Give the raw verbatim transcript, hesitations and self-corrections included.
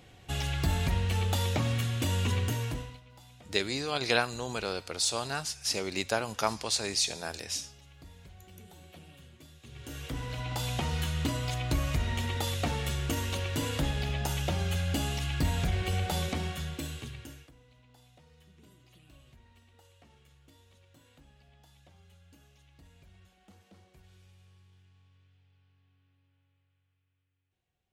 Debido al gran número de personas, se habilitaron campos adicionales.